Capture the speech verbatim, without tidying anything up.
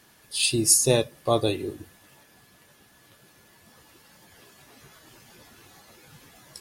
She said bother you.